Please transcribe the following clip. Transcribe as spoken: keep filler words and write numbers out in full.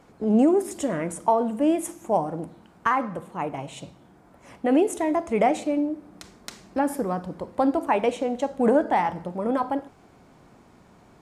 new strands always form at the five dash end. Naveen strand हा three dash एंडला सुरुवात होतो, पण तो फाय डॅश एंडच्या पुढं तयार होतो, म्हणून आपण